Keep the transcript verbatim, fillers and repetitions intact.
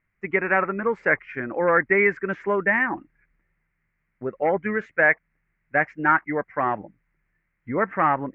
to get it out of the middle section, or our day is going to slow down. With all due respect, that's not your problem. Your problem